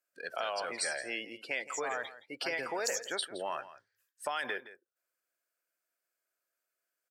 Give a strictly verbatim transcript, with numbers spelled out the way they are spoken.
if that's oh, okay. He, he can't quit Sorry. it. He can't quit it. Just one. Find it.